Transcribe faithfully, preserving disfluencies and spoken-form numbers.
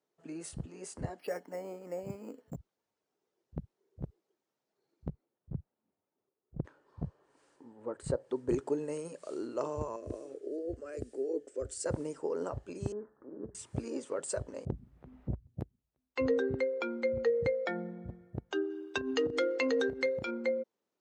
Please please Snapchat नहीं नहीं। WhatsApp तो बिल्कुल नहीं। अल्लाह, ओ माय गॉड, व्हाट्सएप नहीं खोलना प्लीज प्लीज प्लीज, व्हाट्सएप नहीं।